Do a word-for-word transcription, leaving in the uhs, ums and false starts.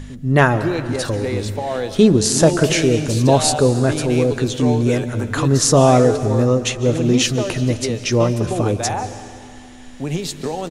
Now, he told me, he was secretary of the Moscow Metal Workers Union and a commissar of the Military Revolutionary Committee during the fighting.